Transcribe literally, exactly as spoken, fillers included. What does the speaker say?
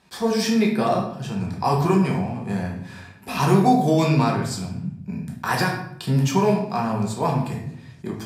풀어주십니까? 하셨는데, 아, 그럼요. 예. 바르고 고운 말을 쓰는 음, 아작 김초롱 아나운서와 함께